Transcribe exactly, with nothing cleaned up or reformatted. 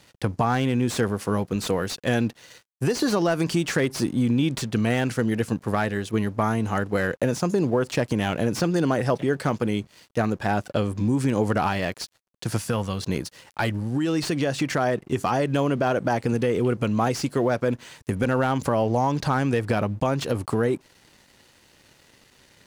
to buying a new server for open source. And this is eleven key traits that you need to demand from your different providers when you're buying hardware. And it's something worth checking out. And it's something that might help your company down the path of moving over to I X to fulfill those needs. I'd really suggest you try it. If I had known about it back in the day, it would have been my secret weapon. They've been around for a long time. They've got a bunch of great